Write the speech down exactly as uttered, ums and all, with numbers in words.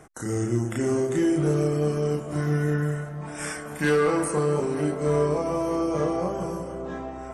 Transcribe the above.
करूं क्या गिला फिर क्या फायदा।